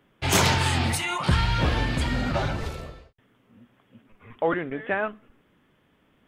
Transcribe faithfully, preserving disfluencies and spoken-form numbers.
Oh, we're doing Nuketown?